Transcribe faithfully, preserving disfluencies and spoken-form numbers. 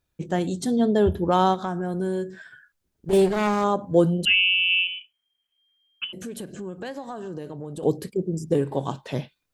일단 이천 년대로 돌아가면은 내가 먼저 애플 제품을 뺏어가지고 내가 먼저 어떻게든지 낼 것 같아.